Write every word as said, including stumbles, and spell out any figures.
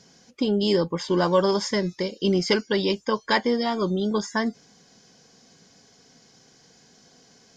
Distinguido por su labor docente, inició el proyecto Cátedra Domingo Sánchez.